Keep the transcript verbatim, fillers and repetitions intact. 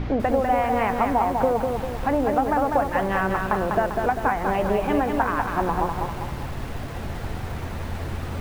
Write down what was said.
หนูจะดูแลไงคะหมอคือพอดีหนูต้องไปประกวดนางงามอะค่ะหนูจะรักษายังไงดีให้มันสะอาดค่ะหมอ